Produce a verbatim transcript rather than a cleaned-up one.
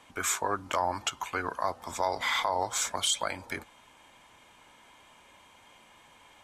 before dawn to clear up Valhalla for slain people.